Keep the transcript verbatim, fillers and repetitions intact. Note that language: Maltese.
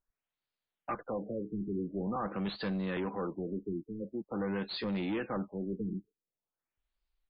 Aktar parti tal-ġurnata mistennija joħorġu r-riżultati tal-elezzjonijiet għall-President.